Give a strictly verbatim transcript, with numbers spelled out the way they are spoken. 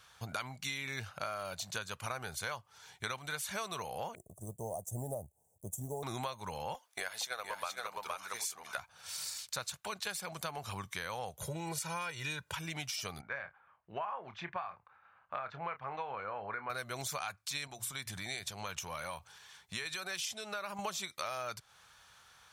남길 아, 진짜 저 바라면서요. 여러분들의 사연으로 그리고 또 재미난 또 즐거운 음악으로 예, 한 시간 한번 예, 만들어 보도록 하겠습니다. 자, 첫 번째 사연부터 한번 가볼게요. 공사일팔님이 주셨는데 와우 지팡 아, 정말 반가워요. 오랜만에 명수 아찌 목소리 들으니 정말 좋아요. 예전에 쉬는 날 한 번씩 아,